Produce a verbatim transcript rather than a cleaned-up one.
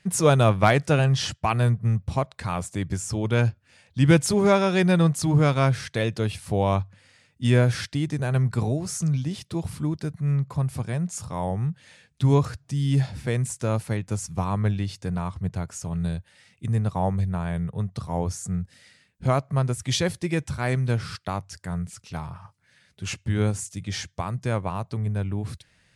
Zu einer weiteren spannenden Podcast-Episode. Liebe Zuhörerinnen und Zuhörer, stellt euch vor, ihr steht in einem großen, lichtdurchfluteten Konferenzraum. Durch die Fenster fällt das warme Licht der Nachmittagssonne in den Raum hinein und draußen hört man das geschäftige Treiben der Stadt ganz klar. Du spürst die gespannte Erwartung in der Luft.